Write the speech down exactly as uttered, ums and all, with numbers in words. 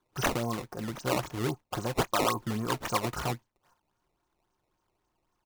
persoonlijk. En dit is wel echt heel kwetsbaar ook me nu opstellen. Het gaat